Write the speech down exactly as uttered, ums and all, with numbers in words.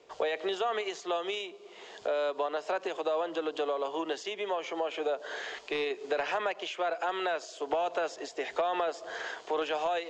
و یک نظام اسلامی با نصرت خداوند جل جلاله نصیب ما شما شده که در همه کشور امن است، ثبات است، استحکام است، پروژه های